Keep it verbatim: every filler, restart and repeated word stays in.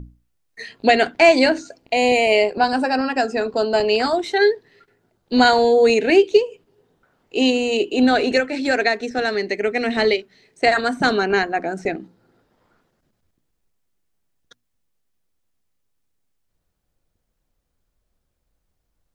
Bueno, ellos eh, van a sacar una canción con Danny Ocean, Mau y Ricky, y, y no, y creo que es Yorga aquí solamente, creo que no es Ale. Se llama Samaná la canción.